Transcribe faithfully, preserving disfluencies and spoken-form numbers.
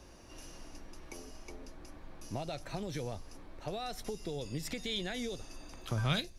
まだ彼女はパワースポットを見つけていないようだ。はいはい。